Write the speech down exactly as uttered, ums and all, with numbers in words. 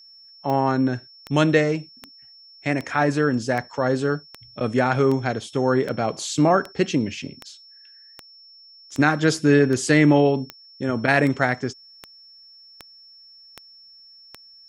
on Monday, Hannah Kaiser and Zach Kreiser of Yahoo had a story about smart pitching machines. It's not just the, the same old, you know, batting practice.